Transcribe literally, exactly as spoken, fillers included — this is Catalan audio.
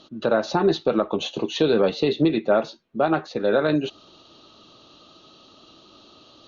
drassanes per la construcció de vaixells militars van accelerar la indústria.